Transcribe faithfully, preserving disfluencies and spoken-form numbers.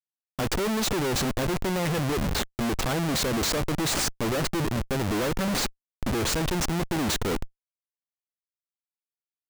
I told Mister Wilson everything I had witnessed from the time we saw the suffragists arrested in front of the White House to their sentence in the police court.